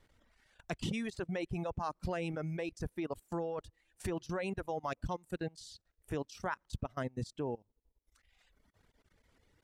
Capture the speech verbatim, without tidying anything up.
accused of making up our claim and made to feel a fraud, feel drained of all my confidence, feel trapped behind this door.